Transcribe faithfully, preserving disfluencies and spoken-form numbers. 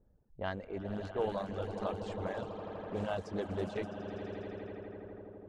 Yani elimizde olanları tartışmaya yöneltilebilecek